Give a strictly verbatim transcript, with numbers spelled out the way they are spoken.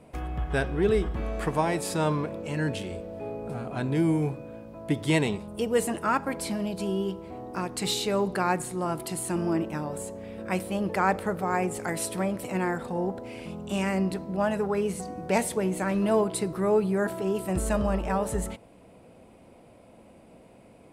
that really provides some energy, uh, a new beginning. It was an opportunity uh, to show God's love to someone else. I think God provides our strength and our hope, and one of the ways, best ways I know to grow your faith in someone else's